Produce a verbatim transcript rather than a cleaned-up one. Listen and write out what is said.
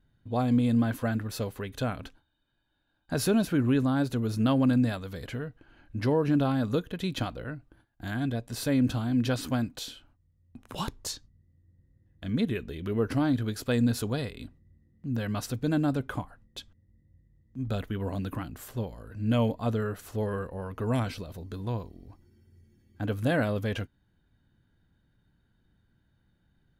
why me and my friend were so freaked out. As soon as we realized there was no one in the elevator, George and I looked at each other, and at the same time just went, "What?" Immediately we were trying to explain this away. There must have been another cart. But we were on the ground floor, no other floor or garage level below. And if their elevator